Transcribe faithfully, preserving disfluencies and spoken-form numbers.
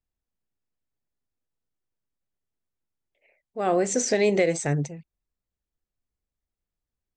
Wow, eso suena interesante.